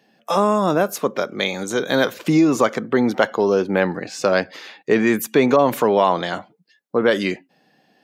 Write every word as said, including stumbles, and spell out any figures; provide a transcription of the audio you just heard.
Oh, that's what that means. And it feels like it brings back all those memories. So it, it's been gone for a while now. What about you?